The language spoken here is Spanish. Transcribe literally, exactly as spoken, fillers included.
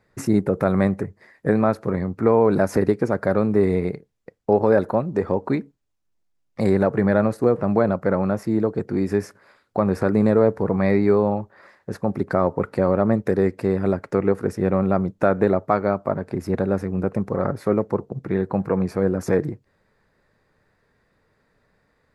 Sí, totalmente. Es más, por ejemplo, la serie que sacaron de Ojo de Halcón, de Hawkeye, eh, la primera no estuvo tan buena, pero aún así lo que tú dices, cuando está el dinero de por medio, es complicado, porque ahora me enteré que al actor le ofrecieron la mitad de la paga para que hiciera la segunda temporada, solo por cumplir el compromiso de la serie.